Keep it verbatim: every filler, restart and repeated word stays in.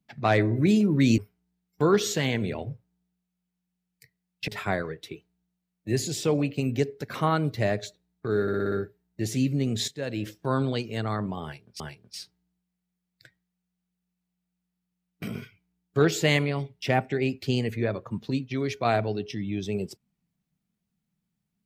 by rereading First Samuel entirety. This is so we can get the context for this evening's study firmly in our minds. First Samuel chapter eighteen, if you have a complete Jewish Bible that you're using, it's